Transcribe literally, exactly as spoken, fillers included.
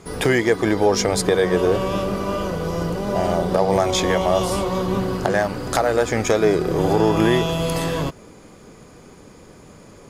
To'yiga pul yuborishimiz kerak edi. Davolanishiga emas. Hali ham qaranglar shunchalik g'ururli.